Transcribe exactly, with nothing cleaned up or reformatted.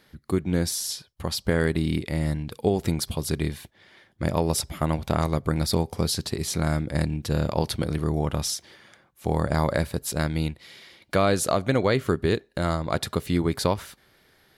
goodness, prosperity, and all things positive. May Allah subhanahu wa ta'ala bring us all closer to Islam and uh, ultimately reward us for our efforts. Ameen. Guys, I've been away for a bit. Um, I took a few weeks off.